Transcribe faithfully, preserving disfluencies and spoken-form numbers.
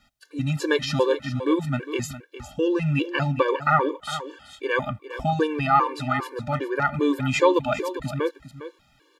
you need to make sure that your movement is pulling the elbow out, you know, and pulling the arms away from the body without moving your shoulder blades, because most